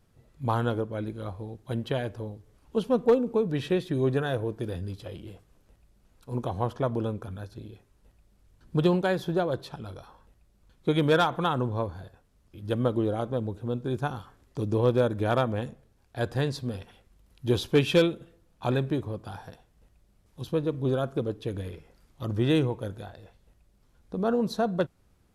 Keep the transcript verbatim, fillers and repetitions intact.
महानगर पालिका हो, पंचायत हो, उसमें कोई न कोई विशेष योजनाएं होती रहनी चाहिए। उनका हौसला बुलंद करना चाहिए। मुझे उनका ये सुझाव अच्छा लगा, क्योंकि मेरा अपना अनुभव है। जब मैं गुजरात में मुख्यमंत्री था तो दो हज़ार ग्यारह में एथेंस में जो स्पेशल ओलंपिक होता है, उसमें जब गुजरात के बच्चे गए और विजयी होकर के आए, तो मैंने उन सब